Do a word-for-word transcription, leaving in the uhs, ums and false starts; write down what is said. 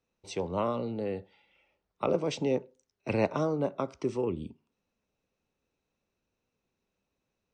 emocjonalny, ale właśnie realne akty woli.